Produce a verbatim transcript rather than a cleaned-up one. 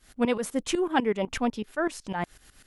when it was the two hundred twenty-first night.